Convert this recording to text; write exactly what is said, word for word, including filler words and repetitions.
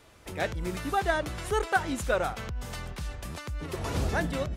tingkat imuniti badan, serta iskara. Untuk masalah lanjut,